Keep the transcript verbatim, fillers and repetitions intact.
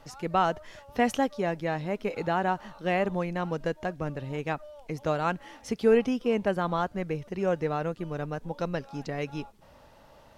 इसके बाद फैसला किया गया है कि इदारा गैर मुअय्यना मुद्दत तक बंद रहेगा। इस दौरान सिक्योरिटी के इंतजामात में बेहतरी और दीवारों की मुरम्मत मुकम्मल की जाएगी।